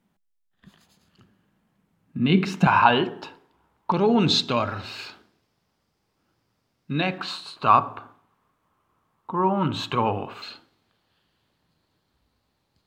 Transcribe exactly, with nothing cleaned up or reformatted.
Nächster Halt Kronsdorf. Next stop Kronsdorf.